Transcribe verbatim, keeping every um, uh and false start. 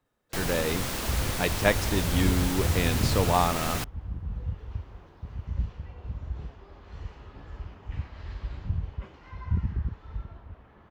Yesterday, I texted you and Solana.